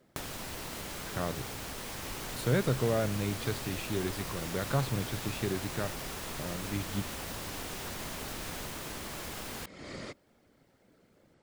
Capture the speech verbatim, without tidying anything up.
Chádu. Co je takové nejčastější riziko, nebo jaká jsou nejčastější rizika, když dítě